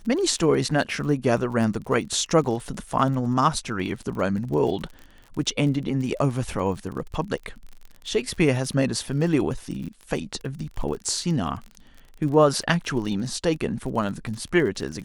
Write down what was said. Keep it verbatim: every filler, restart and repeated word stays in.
Many stories naturally gather round the great struggle for the final mastery of the Roman world, which ended in the overthrow of the Republic. Shakespeare has made us familiar with the fate of the poet Cinna, who was actually mistaken for one of the conspirators